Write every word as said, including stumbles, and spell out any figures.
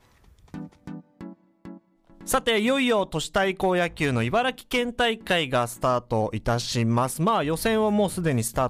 さていよいよ都市対抗野球の茨城県大会がスタートいたします。まあ予選はもうすでにスター